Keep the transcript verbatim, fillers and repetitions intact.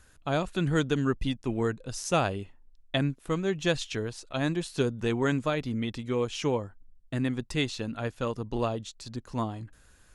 I often heard them repeat the word asai, and from their gestures I understood they were inviting me to go ashore, an invitation I felt obliged to decline.